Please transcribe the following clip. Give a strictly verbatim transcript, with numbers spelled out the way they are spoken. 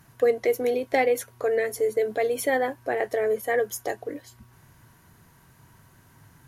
Puentes militares con haces de empalizada para atravesar obstáculos.